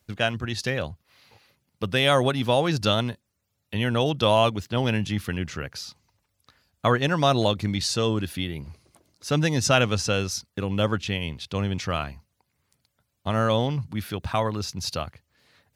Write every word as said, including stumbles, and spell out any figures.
have gotten pretty stale. But they are what you've always done, and you're an old dog with no energy for new tricks. Our inner monologue can be so defeating. Something inside of us says, it'll never change. Don't even try. On our own, we feel powerless and stuck.